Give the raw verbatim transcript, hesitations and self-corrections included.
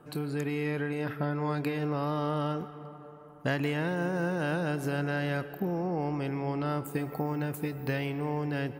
تزري ريحا وغلاظ فلهذا لا يقوم المنافقون في الدينونة